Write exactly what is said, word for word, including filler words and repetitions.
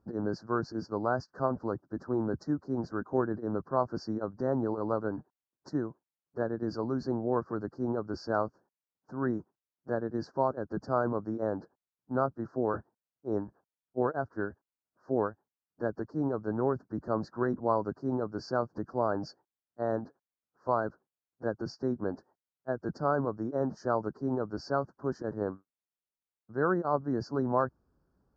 in this verse is the last conflict between the two kings recorded in the prophecy of Daniel eleven, two, that it is a losing war for the king of the south, three, that it is fought at the time of the end, not before, in, or after, four, that the king of the north becomes great while the king of the south declines, and, five, that the statement, at the time of the end shall the king of the south push at him, very obviously marks